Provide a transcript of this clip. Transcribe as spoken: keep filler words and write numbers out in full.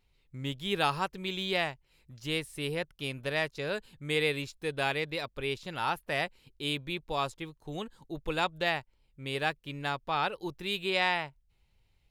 मिगी राहत मिली ऐ जे सेह्‌त केंदरै च मेरे रिश्तेदारै दे अपरेशन आस्तै एबी पाजटिव खून उपलब्ध ऐ। मेरा किन्ना भार उतरी गेआ ऐ।